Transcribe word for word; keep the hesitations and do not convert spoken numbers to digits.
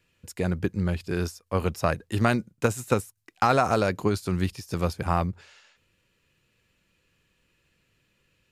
jetzt gerne bitten möchte, ist eure Zeit. Ich meine, das ist das aller, allergrößte und Wichtigste, was wir haben.